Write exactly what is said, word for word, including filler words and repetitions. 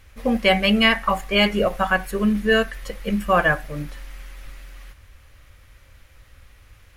Untersuchung der Menge, auf der die Operation wirkt, im Vordergrund.